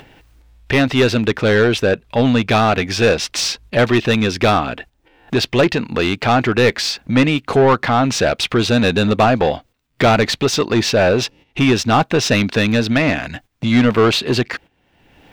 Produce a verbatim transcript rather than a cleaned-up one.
Pantheism declares that only God exists. Everything is God. This blatantly contradicts many core concepts presented in the Bible. God explicitly says He is not the same thing as man. The universe is a